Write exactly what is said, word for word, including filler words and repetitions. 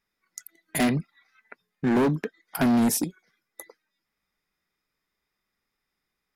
and looked uneasy.